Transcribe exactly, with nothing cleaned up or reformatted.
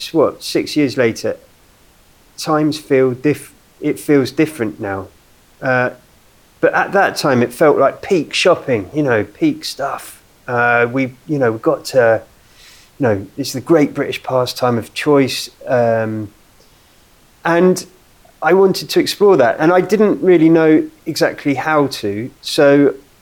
what, six years later, times feel diff. It feels different now. Uh, but at that time, it felt like peak shopping. You know, peak stuff. Uh, we, you know, we got to. You know, it's the great British pastime of choice, um, and I wanted to explore that, and I didn't really know exactly how to. So